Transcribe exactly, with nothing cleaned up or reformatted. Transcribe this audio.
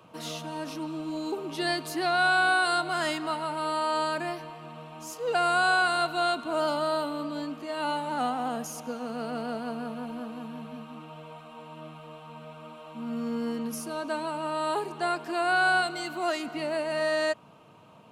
Aș ajunge cea mai mare slavă pământească, însă dar dacă mi voi pierde